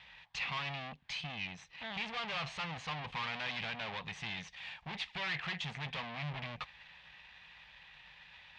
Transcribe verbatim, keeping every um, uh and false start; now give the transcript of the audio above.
Tiny Tears. Mm. Here's one that I've sung the song before, and I know you don't know what this is. Which furry creatures lived on Wimbledon?